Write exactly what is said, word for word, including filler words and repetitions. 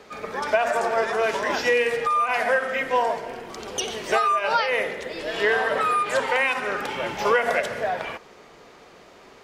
The basketball players really appreciate it. I heard people say that, hey, your, your fans are terrific.